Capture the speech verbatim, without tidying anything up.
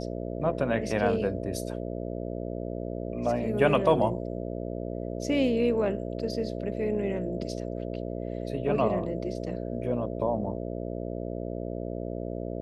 No tener que ir al dentista. No, sí, yo no tomo. Sí, yo igual. Entonces prefiero no ir al dentista porque sí, yo no, ir al dentista. Yo no tomo.